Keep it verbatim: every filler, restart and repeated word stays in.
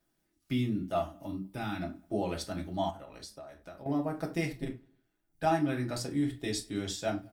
pinta on tämän puolesta niin kuin mahdollista. Että ollaan vaikka tehty Daimlerin kanssa yhteistyössä